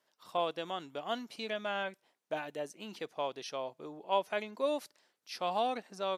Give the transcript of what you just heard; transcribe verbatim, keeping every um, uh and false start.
خادمان به آن پیرمرد بعد از اینکه پادشاه به او آفرین گفت چهار هزار